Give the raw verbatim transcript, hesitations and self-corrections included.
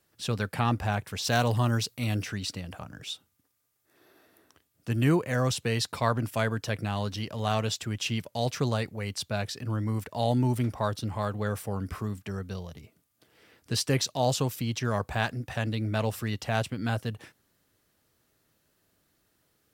so they're compact for saddle hunters and tree stand hunters. The new aerospace carbon fiber technology allowed us to achieve ultralight weight specs and removed all moving parts and hardware for improved durability. The sticks also feature our patent-pending metal-free attachment method,